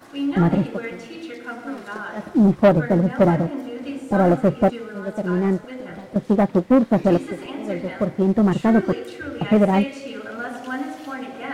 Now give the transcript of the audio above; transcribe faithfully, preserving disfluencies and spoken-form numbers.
Madre un mejor que lo esperado. Para los expertos determinantes, que siga su curso hacia el objetivo del dos por ciento marcado por la federal.